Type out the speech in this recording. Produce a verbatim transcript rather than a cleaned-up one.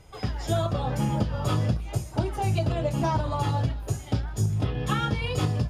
Trouble. We take it through the catalog. Ali.